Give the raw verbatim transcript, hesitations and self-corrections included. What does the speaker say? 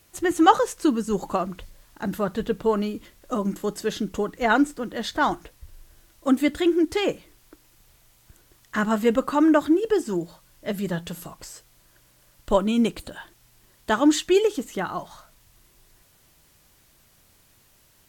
als Miss Morris zu Besuch kommt«, antwortete Pony, irgendwo zwischen todernst und erstaunt. »Und wir trinken Tee.« »Aber wir bekommen doch nie Besuch«, erwiderte Fox. Pony nickte. »Darum spiele ich es ja auch.«